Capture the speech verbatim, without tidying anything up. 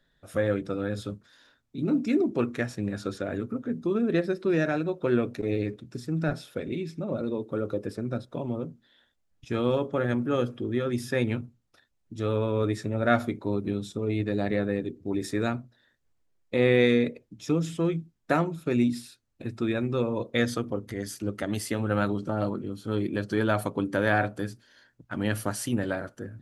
feo y todo eso. Y no entiendo por qué hacen eso. O sea, yo creo que tú deberías estudiar algo con lo que tú te sientas feliz, ¿no? Algo con lo que te sientas cómodo. Yo, por ejemplo, estudio diseño. Yo diseño gráfico, yo soy del área de de publicidad. Eh, yo soy tan feliz estudiando eso porque es lo que a mí siempre me ha gustado. Yo soy, le estudio en la Facultad de Artes. A mí me fascina el arte.